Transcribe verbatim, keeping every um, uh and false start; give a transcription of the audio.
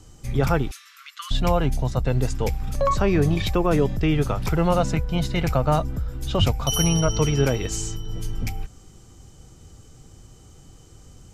やはり見通しの悪い交差点ですと、左右に人が寄っているか車が接近しているかが少々確認が取りづらいです。